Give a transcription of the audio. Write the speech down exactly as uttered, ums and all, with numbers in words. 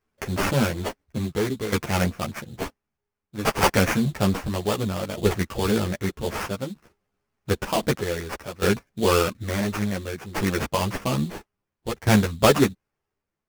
Concerns in Day-to-Day Accounting Functions. This discussion comes from a webinar that was recorded on April seventh. The topic areas covered were managing emergency response funds, what kind of budget